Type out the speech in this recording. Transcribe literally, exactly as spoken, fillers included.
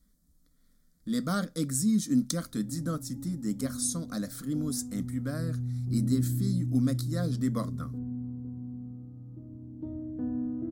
Les bars exigent une carte d'identité des garçons à la frimousse impubère et des filles au maquillage débordant.